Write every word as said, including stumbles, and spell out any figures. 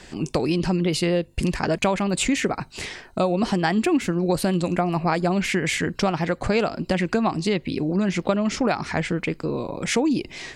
抖音他们这些平台的招商的趋势吧。呃，我们很难证实如果算总账的话，央视是赚了还是亏了，但是跟往届比，无论是观众数量还是这个收益，